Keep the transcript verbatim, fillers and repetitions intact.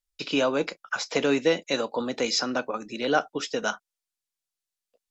Txiki hauek asteroide edo kometa izandakoak direla uste da.